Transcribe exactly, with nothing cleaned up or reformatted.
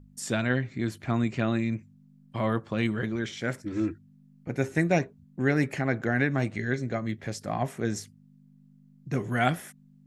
center. He was penalty killing, power play, regular shift. Mm-hmm. But the thing that really kind of grinded my gears and got me pissed off was the ref